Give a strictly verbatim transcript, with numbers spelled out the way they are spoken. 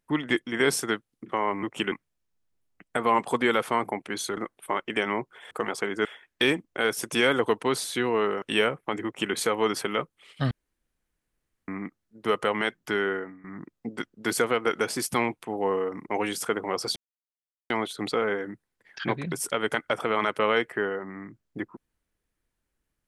Cool. L'idée, l'idée, c'est de, enfin, nous qui le- avoir un produit à la fin qu'on puisse, euh, enfin, idéalement, commercialiser. Et euh, cette I A, elle repose sur euh, I A, enfin, du coup, qui est le cerveau de celle-là, Hmm. hum, doit permettre de, de, de servir d'a- d'assistant pour euh, enregistrer des conversations, des choses comme ça. Et Très donc, bien. c'est avec un- à travers un appareil que, hum, du coup,